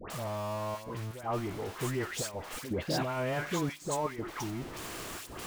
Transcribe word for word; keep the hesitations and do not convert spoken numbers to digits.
uh, valuable for yourself. Yes. Now after we install your key,